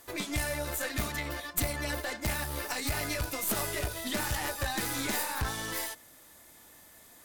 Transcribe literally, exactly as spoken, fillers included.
Меняются люди день ото дня, а я не в тусовке, я это я.